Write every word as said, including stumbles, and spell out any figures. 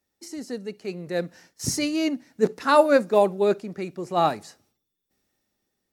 pieces of the kingdom, seeing the power of God work in people's lives.